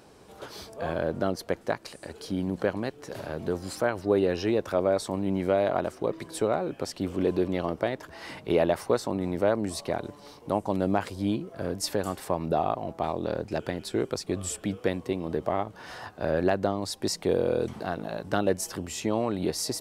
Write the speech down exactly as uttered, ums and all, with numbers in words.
euh, dans le spectacle qui nous permettent euh, de vous faire voyager à travers son univers à la fois pictural, parce qu'il voulait devenir un peintre, et à la fois son univers musical. Donc, on a marié euh, différentes formes d'art. On parle euh, de la peinture, parce qu'il y a du speed painting au départ, euh, la danse, puisque dans la, dans la distribution, il y a six